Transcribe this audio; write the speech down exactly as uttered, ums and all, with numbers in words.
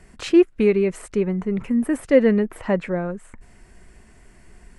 The chief beauty of Steventon consisted in its hedgerows.